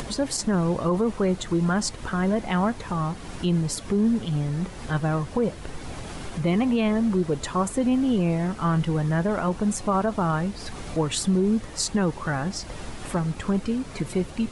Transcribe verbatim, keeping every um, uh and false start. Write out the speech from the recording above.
of snow over which we must pilot our top in the spoon end of our whip. Then again we would toss it in the air onto another open spot of ice or smooth snow crust from twenty to fifty